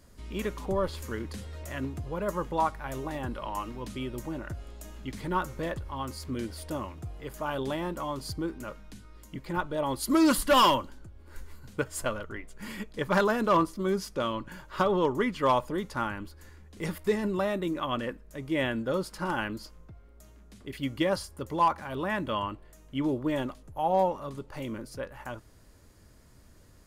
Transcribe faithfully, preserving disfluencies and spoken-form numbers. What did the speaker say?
Eat a chorus fruit, and whatever block I land on will be the winner. You cannot bet on smooth stone. If I land on smooth... No. You cannot bet on smooth stone! That's how that reads. If I land on smooth stone, I will redraw three times. If then landing on it again those times, if you guess the block I land on, you will win all of the payments that have